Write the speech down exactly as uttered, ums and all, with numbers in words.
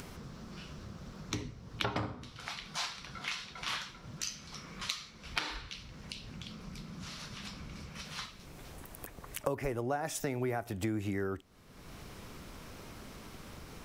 Okay, the last thing we have to do here